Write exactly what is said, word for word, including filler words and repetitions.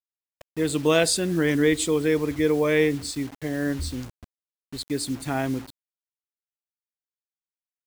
it was a blessing. Ray and Rachel was able to get away and see the parents and just get some time with